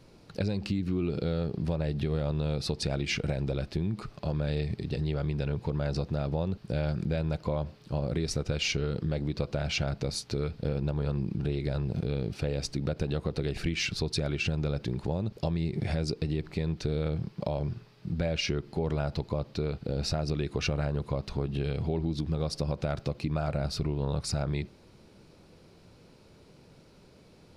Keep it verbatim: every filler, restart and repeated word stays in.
Ezen kívül van egy olyan szociális rendeletünk, amely ugye nyilván minden önkormányzatnál van, de ennek a, a részletes megvitatását azt nem olyan régen fejeztük be, tehát gyakorlatilag egy friss szociális rendeletünk van, amihez egyébként a belső korlátokat, százalékos arányokat, hogy hol húzzuk meg azt a határt, aki már rászorulónak számít,